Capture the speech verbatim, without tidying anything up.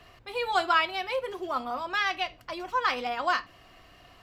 ไม่ให้โวยวายนี่ไงไม่ให้เป็นห่วงเหรออาม่าแกอายุเท่าไหร่แล้วอะ